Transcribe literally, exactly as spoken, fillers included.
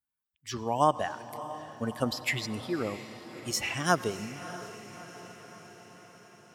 drawback when it comes to choosing a hero is having